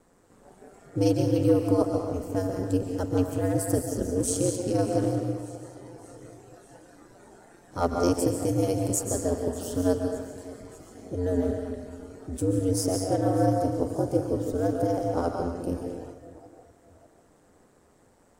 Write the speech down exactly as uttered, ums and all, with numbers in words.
मेरी वीडियो को अपनी फैमिली अपने फ्रेंड्स तक ज़रूर शेयर किया करें। आप देख सकते हैं किस कदर खूबसूरत इन्होंने ज्वेलरी सेट बना हुआ है, तो बहुत ही खूबसूरत है। आप इनके